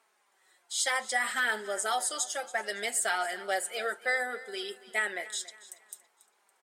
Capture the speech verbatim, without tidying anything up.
Shah Jahan was also struck by the missile and was irreparably damaged.